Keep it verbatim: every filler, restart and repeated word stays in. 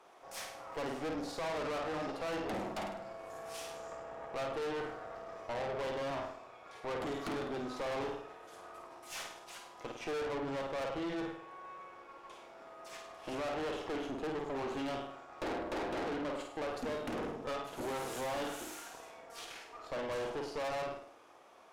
Got it good and solid right here on the table. Right there, all the way down. Where it hits good, good and solid. Got a chair holding up right here. And right here I screw some table cords in. Pretty much flex that up to where it's right. Same way with this side.